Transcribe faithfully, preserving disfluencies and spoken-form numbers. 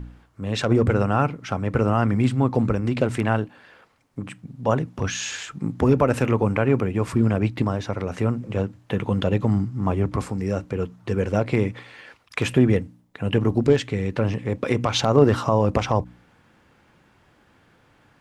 Me he sabido perdonar, o sea, me he perdonado a mí mismo y comprendí que al final, vale, pues puede parecer lo contrario, pero yo fui una víctima de esa relación, ya te lo contaré con mayor profundidad, pero de verdad que, que estoy bien, que no te preocupes, que he, trans- he- he pasado, he dejado, he pasado